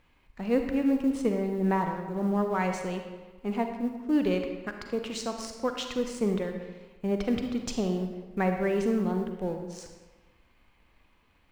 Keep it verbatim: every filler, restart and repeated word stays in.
I hope you have been considering the matter a little more wisely, and have concluded not to get yourself scorched to a cinder in attempting to tame my brazen-lunged bulls.